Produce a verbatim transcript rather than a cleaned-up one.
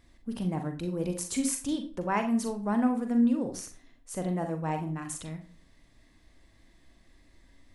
"We can never do it. It's too steep. The wagons will run over the mules," said another wagon master.